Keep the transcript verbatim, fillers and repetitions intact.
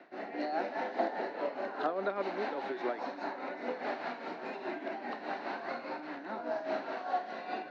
Yeah. I wonder how the meatloaf is like.